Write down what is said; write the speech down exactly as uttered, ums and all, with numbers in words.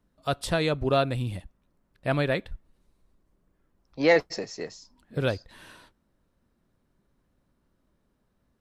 अच्छा या बुरा नहीं है. Am I right? Yes, yes, yes. Right.